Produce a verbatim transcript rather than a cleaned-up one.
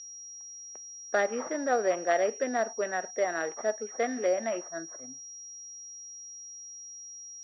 Parisen dauden garaipen arkuen artean altxatu zen lehena izan zen.